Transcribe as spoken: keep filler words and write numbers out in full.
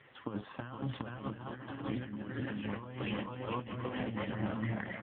was found to have a